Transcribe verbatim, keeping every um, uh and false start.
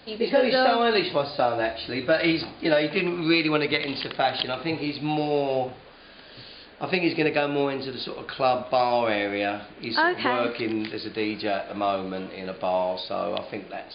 You he's very still... stylish, my son, actually, but he's, you know, he didn't really want to get into fashion. I think he's more, I think he's going to go more into the sort of club bar area. He's okay. sort of working as a D J at the moment in a bar, so I think that's